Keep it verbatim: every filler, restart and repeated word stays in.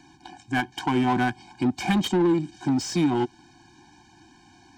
that Toyota intentionally concealed